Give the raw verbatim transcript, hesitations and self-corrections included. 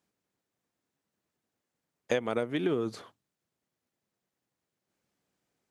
É maravilhoso.